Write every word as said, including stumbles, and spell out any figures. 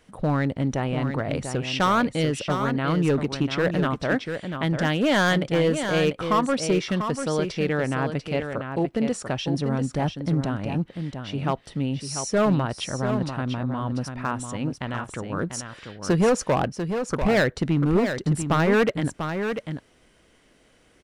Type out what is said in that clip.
Korn and Diane Korn Gray. And Diane so Sean Gray. is so Sean a renowned is yoga, a renowned teacher, yoga and author, teacher and author, and Diane, and Diane is a conversation, is a conversation facilitator and advocate for advocate open discussions open around discussions death and dying. Death and dying. She helped me she helped so me much so around the time my mom was passing was and, passing afterwards. and afterwards. So Heal Squad, so Heal Squad, prepare to be moved, to inspired, be moved, and inspired, and